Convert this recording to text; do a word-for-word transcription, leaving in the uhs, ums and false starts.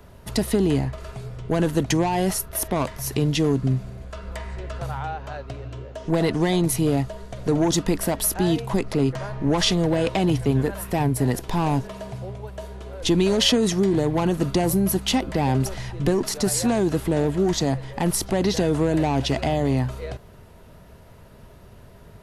Tafiliyah, one of the driest spots in Jordan. When it rains here, the water picks up speed quickly, washing away anything that stands in its path. Jamil shows Rula one of the dozens of check dams built to slow the flow of water and spread it over a larger area.